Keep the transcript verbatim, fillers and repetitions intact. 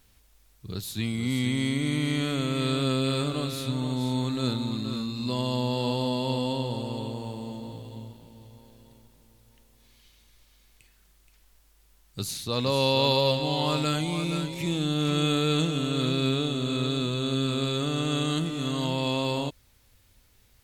وسيع رسول الله السلام عليك